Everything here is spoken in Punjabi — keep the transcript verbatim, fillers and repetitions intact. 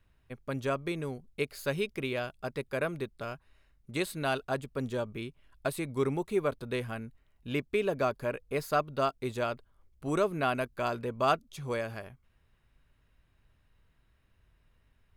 ਪੰਜਾਬੀ ਨੂੰ ਇੱਕ ਸਹੀ ਕ੍ਰਿਆ ਅਤੇ ਕਰਮ ਦਿੱਤਾ, ਜਿਸ ਨਾਲ ਅੱਜ ਪੰਜਾਬੀ ਅਸੀਂ ਗੁਰਮੁਖੀ ਵਰਤਦੇ ਹਨ, ਲਿਪੀ ਲਗਾਖਰ ਇਹ ਸਭ ਦਾ ਇਜਾਦ ਪੂਰਵ ਨਾਨਕ ਕਾਲ ਦੇ ਬਾਅਦ 'ਚ ਹੋਇਆ ਹੈ।